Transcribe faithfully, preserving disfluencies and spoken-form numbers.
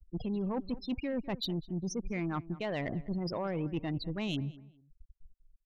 And can you hope to keep your affections from disappearing altogether if it has already begun to wane?